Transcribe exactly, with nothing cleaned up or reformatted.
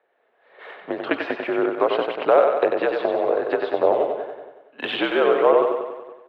Mais le truc, c'est que dans le chapitre là, elle dit à son, elle dit à son daron, je vais rejoindre